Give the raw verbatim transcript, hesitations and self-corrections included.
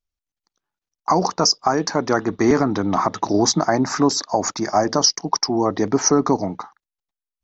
Auch das Alter der Gebärenden hat großen Einfluss auf die Altersstruktur der Bevölkerung.